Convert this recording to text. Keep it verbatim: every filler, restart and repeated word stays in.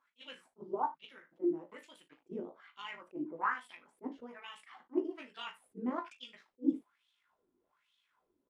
It was a lot bigger than that. This was a big deal. I was getting harassed. I was sexually harassed. I even got smacked in the face